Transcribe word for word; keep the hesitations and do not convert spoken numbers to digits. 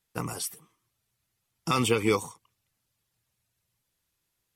demezdim. Ancak yok.